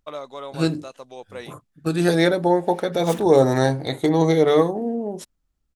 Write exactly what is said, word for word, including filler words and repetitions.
Olha, agora é uma Rio data boa pra ir. Rio de Janeiro é bom em qualquer data do ano, né? É que no verão.